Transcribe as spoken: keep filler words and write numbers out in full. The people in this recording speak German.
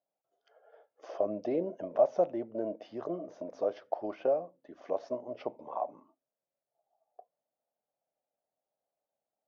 Von den im Wasser lebenden Tieren sind solche koscher, die Flossen und Schuppen haben.